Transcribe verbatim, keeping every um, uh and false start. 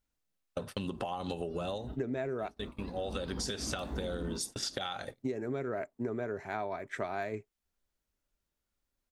from the bottom of a well. No matter thinking all that exists out there is the sky. Yeah, no matter no matter how I try,